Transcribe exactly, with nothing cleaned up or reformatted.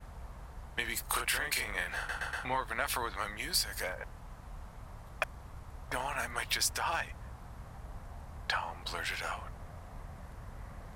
maybe quit drinking and more of an effort with my music. I, Dawn, I might just die. Tom blurted out.